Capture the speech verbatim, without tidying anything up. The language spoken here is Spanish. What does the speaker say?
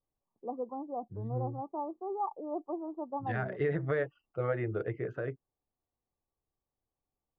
La secuencia es primero Ujú. salsa de soya y después salsa Ya, tamarindo. y después tamarindo. Es que, ¿sabes?